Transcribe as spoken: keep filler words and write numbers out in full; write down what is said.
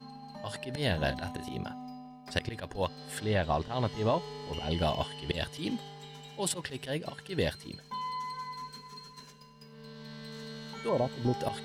Arkiver dette teamet. Så jeg klikker på flere alternativer og velger arkiver team, og så klikker jeg arkiver team. Da er dette blitt arkiver.